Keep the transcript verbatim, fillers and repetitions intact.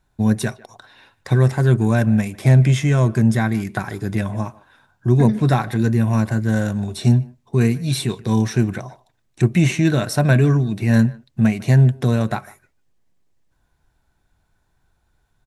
跟我讲过，他说他在国外每天必须要跟家里打一个电话，如果不嗯，打这个电话，他的母亲会一宿都睡不着，就必须的，三百六十五天每天都要打一个。